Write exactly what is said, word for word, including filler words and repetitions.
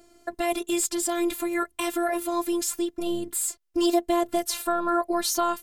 Our bed is designed for your ever-evolving sleep needs. Need a bed that's firmer or soft?